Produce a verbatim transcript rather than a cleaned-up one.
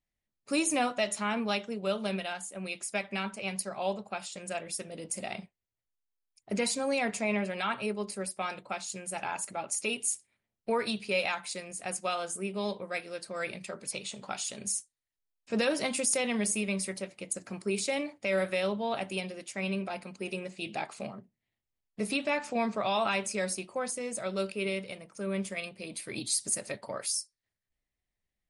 Please note that time likely will limit us, and we expect not to answer all the questions that are submitted today. Additionally, our trainers are not able to respond to questions that ask about states or E P A actions, as well as legal or regulatory interpretation questions. For those interested in receiving certificates of completion, they are available at the end of the training by completing the feedback form. The feedback form for all I T R C courses are located in the C L U N training page for each specific course.